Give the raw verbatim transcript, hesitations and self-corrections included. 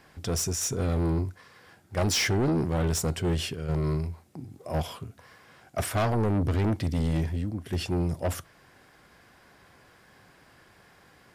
Das ist ähm, ganz schön, weil es natürlich ähm, auch Erfahrungen bringt, die die Jugendlichen oft